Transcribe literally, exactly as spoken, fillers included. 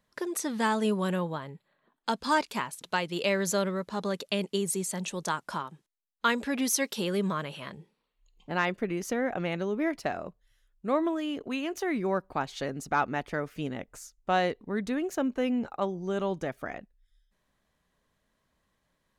Welcome to Valley one oh one, a podcast by the Arizona Republic and A Z Central dot com. I'm producer Kaylee Monahan. And I'm producer Amanda Luberto. Normally, we answer your questions about Metro Phoenix, but we're doing something a little different.